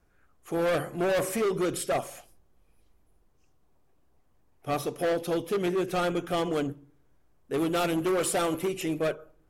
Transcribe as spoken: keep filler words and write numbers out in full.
for more feel-good stuff. Apostle Paul told Timothy the time would come when they would not endure sound teaching, but